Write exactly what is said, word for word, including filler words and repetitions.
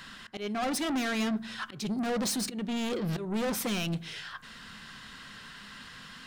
I didn't know I was going to marry him. I didn't know this was going to be the real thing.